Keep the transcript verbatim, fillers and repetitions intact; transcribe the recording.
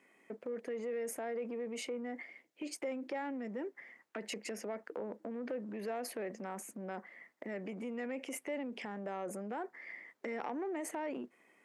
röportajı vesaire gibi bir şeyine hiç denk gelmedim. Açıkçası bak onu da güzel söyledin aslında. Bir dinlemek isterim kendi ağzından. Ama mesela